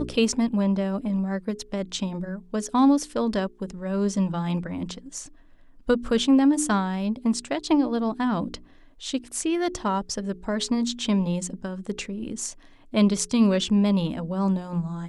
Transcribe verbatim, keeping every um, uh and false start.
The casement window in Margaret's bedchamber was almost filled up with rose and vine branches, but pushing them aside and stretching a little out, she could see the tops of the parsonage chimneys above the trees, and distinguish many a well-known line.